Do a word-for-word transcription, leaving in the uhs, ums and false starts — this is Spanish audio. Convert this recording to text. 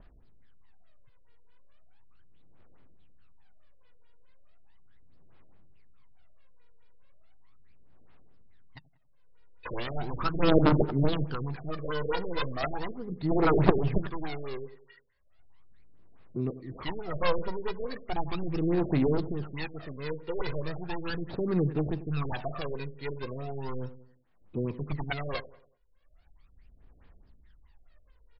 我看到那个那怎么说的，我那个男的这个丢了，我我这个，no, y como la cosa que puede para que me primero que yo que es que se ve todo eso no puede ver examen entonces como la pasa de la izquierda no todo eso que se llama